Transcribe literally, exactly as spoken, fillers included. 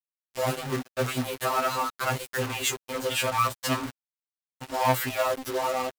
वालिवृत्तवैनीतारः कार्यक्रमेषु प्रदर्शनार्थं माफिया द्वारा